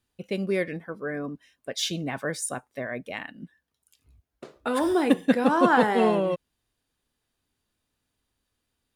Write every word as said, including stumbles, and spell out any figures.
anything weird in her room, but she never slept there again. Oh my God.